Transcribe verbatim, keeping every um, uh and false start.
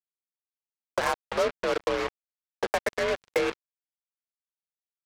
Most notably, the Secretary of State